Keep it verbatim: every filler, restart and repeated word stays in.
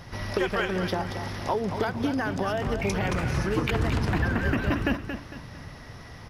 Put your paper in the chat. Oh, grab your nan, boy. People hammer.